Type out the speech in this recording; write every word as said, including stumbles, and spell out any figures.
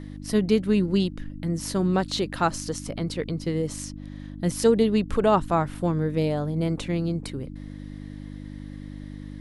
So did we weep, and so much it cost us to enter into this, and so did we put off our former veil in entering into it.